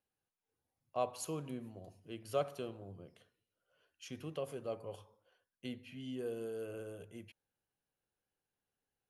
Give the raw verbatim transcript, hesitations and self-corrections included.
Absolument, exactement, mec. Je suis tout à fait d'accord. Et puis, euh, et puis